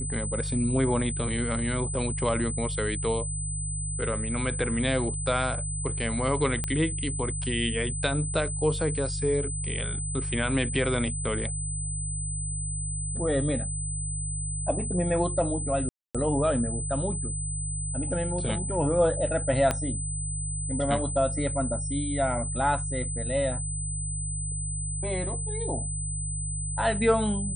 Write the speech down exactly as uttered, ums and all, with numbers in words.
que me parecen muy bonitos. A mí, a mí me gusta mucho Albion, cómo se ve y todo, pero a mí no me termina de gustar porque me muevo con el click y porque hay tanta cosa que hacer que al, al final me pierdo en la historia. Pues mira, a mí también me gusta mucho algo. Yo lo he jugado y me gusta mucho. A mí también me Sí, gustan mucho los juegos de R P G así. Siempre me ha sí, gustado así de fantasía, clases, peleas. Pero te digo, Albion